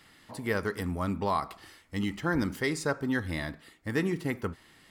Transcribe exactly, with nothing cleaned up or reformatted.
together in one block, and you turn them face up in your hand, and then you take the